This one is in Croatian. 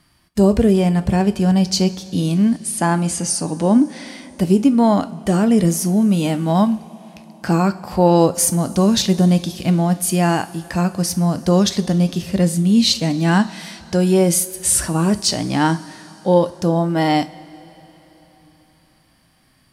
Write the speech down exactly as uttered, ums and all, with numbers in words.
Dobro je napraviti onaj check-in sami sa sobom, da vidimo da li razumijemo kako smo došli do nekih emocija i kako smo došli do nekih razmišljanja, to jest shvaćanja o tome